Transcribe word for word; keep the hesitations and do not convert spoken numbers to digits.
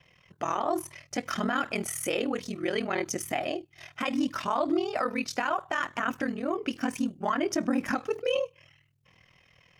balls to come out and say what he really wanted to say? Had he called me or reached out that afternoon because he wanted to break up with me?